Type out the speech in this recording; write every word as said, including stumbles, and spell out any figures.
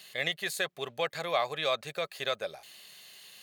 ଏଣିକି ସେ ପୂର୍ବଠାରୁ ଆହୁରି ଅଧିକ କ୍ଷୀର ଦେଲା ।